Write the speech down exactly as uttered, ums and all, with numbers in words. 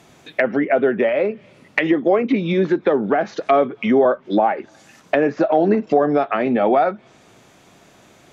every other day, and you're going to use it the rest of your life. And it's the only formula I know of